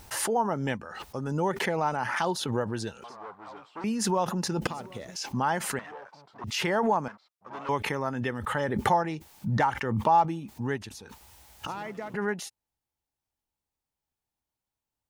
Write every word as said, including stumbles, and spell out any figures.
former member of the North Carolina House of Representatives. Please welcome to the podcast my friend, the chairwoman of the North Carolina Democratic Party, Doctor Bobby Richardson. Hi, Doctor Richardson.